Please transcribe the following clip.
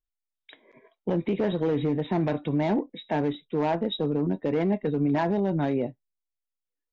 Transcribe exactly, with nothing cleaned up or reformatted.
L'antiga església de Sant Bartomeu estava situada sobre una carena que dominava l'Anoia.